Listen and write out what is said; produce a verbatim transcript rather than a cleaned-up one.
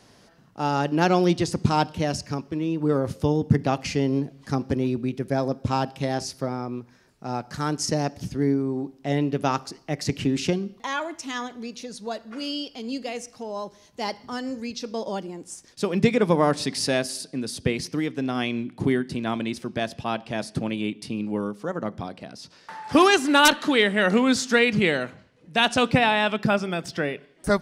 Uh, not only just a podcast company, we're a full production company. We develop podcasts from uh, concept through end of execution. Our talent reaches what we and you guys call that unreachable audience. So indicative of our success in the space, three of the nine Queer Teen nominees for Best Podcast twenty eighteen were Forever Dog podcasts. Who is not queer here? Who is straight here? That's okay, I have a cousin that's straight. So